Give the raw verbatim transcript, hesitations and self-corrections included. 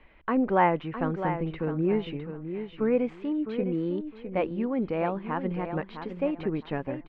I'm glad you found glad something you to found amuse you, to amuse for it has seemed to me that you and Dale haven't had much to say to each other.